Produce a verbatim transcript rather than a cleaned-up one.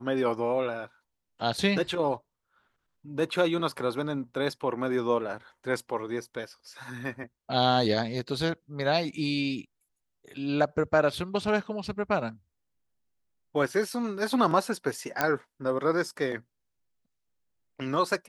medio dólar. Ah, sí. De hecho, de hecho hay unos que los venden tres por medio dólar, tres por diez pesos. Ah, ya. Y entonces, mira, y la preparación, ¿vos sabés cómo se preparan? Pues es un, es una masa especial. La verdad es que no sé